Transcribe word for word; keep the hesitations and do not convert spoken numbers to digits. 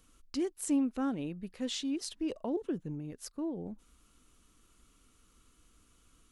did seem funny because she used to be older than me at school.